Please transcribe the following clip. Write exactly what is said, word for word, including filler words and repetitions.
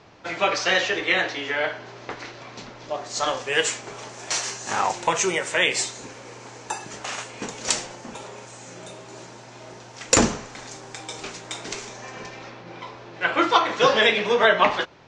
If you fucking say that shit again, T J. Fucking son of a bitch. Ow. Punch you in your face. Now quit fucking filming making blueberry muffins.